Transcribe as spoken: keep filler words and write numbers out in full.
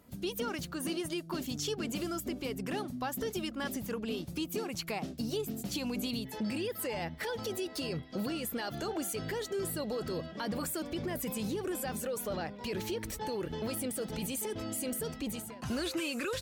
Пятерочку завезли кофе Чибо девяносто пять грамм по сто девятнадцать рублей. Пятерочка. Есть чем удивить. Греция. Халкидики. Выезд на автобусе каждую субботу. От двухсот пятнадцати евро за взрослого. Перфект тур. восемьсот пятьдесят семьсот пятьдесят. Нужны игрушки?